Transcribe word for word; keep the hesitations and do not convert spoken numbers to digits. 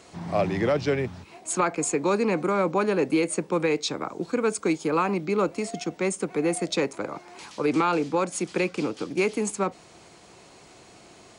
ali i građani. Svake se godine broj oboljele djece povećava. U Hrvatskoj ih je lani bilo tisuću petsto pedeset četiri. Ovi mali borci prekinutog djetinjstva